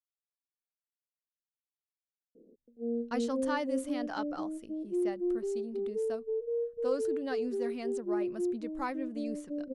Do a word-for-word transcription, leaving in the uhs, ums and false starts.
"I shall tie this hand up, Elsie," he said, proceeding to do so. "Those who do not use their hands aright must be deprived of the use of them.